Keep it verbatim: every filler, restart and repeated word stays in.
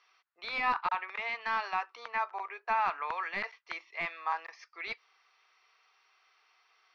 Lia armena latina vortaro restis en manuskripto.